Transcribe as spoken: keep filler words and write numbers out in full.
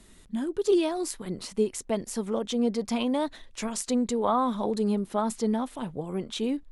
Nobody else went to the expense of lodging a detainer, trusting to our holding him fast enough, I warrant you.